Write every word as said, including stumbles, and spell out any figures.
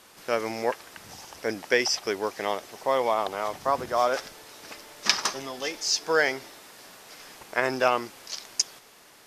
So I've been, work, been basically working on it for quite a while now. I probably got it in the late spring, and um,